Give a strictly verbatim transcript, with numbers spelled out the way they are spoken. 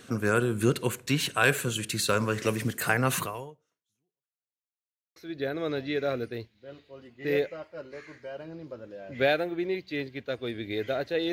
werde, wird auf dich eifersüchtig sein, weil ich glaube ich mit keiner Frau ਵੀ ਜੈਨਵਨ ਹੈ ਜੀ ਇਹਦਾ ਹਾਲੇ ਤਾਈਂ ਬਿਲਕੁਲ ਜੀ ਗੇਅਰ ਤੱਕ ਹਲੇ ਕੋਈ ਬੈਰਿੰਗ ਨਹੀਂ ਬਦਲਿਆ ਬੈਰਿੰਗ ਵੀ ਨਹੀਂ ਚੇਂਜ ਕੀਤਾ ਕੋਈ ਵੀ ਗੇਅਰ ਦਾ ਅੱਛਾ